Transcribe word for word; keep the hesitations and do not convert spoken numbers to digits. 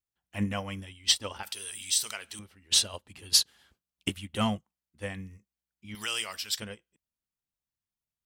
and knowing that you still have to, you still got to do it for yourself, because if you don't, then you really are just going to,